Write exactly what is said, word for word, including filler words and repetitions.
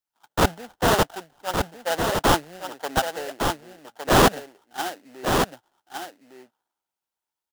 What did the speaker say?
Industriel, production industrielle, qu'on appelle, qu'on appelle hein, les, hein, les